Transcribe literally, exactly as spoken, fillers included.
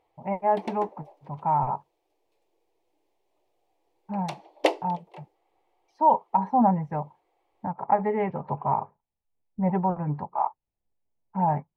エアーズロックとか、はい。あ、そう、あ、そうなんですよ。なんかアデレードとか、メルボルンとか、はい。